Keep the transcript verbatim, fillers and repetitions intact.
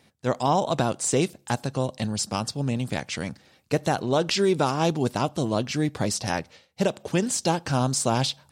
They're all about safe, ethical, and responsible manufacturing. Get that luxury vibe without the luxury price tag. Hit up quince.com slash